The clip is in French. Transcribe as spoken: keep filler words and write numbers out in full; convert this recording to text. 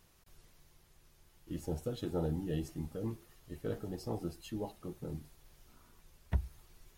Il s'installe chez un ami à Islington et fait la connaissance de Stewart Copeland.